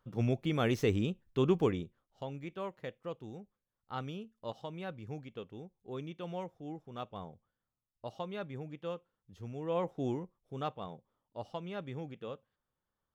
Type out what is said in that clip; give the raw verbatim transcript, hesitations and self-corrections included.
ভুমুকি মাৰিছেহি তদুপৰি সংগীতৰ ক্ষেত্ৰতো আমি অসমীয়া বিহুগীততো ঐনিতমৰ সুৰ শুনা পাওঁ অসমীয়া বিহুগীতত ঝুমুৰৰ সুৰ শুনা পাওঁ অসমীয়া বিহুগীতত